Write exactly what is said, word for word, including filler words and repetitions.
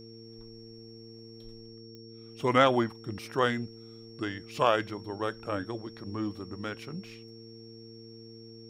So now we've constrained the sides of the rectangle. We can move the dimensions.